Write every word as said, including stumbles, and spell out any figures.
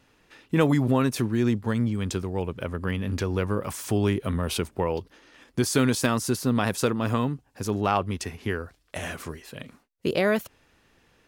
You know, we wanted to really bring you into the world of Evergreen and deliver a fully immersive world. The Sonos sound system I have set up in my home has allowed me to hear everything. The Aerith